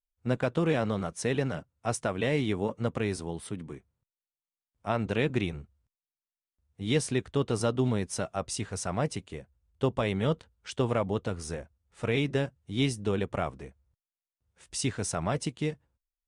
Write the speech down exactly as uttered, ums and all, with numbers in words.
на который оно нацелено, оставляя его на произвол судьбы. Андре Грин. Если кто-то задумается о психосоматике, то поймет, что в работах З. Фрейда есть доля правды. В психосоматике